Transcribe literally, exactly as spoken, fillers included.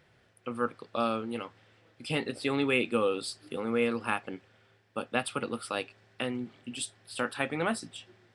a vertical, uh, you know, you can't, it's the only way it goes, the only way it'll happen, but that's what it looks like, and you just start typing the message.